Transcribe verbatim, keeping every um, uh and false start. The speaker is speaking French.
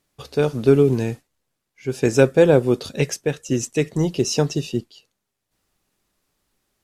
Rapporteur Delaunay, je fais appel à votre expertise technique et scientifique.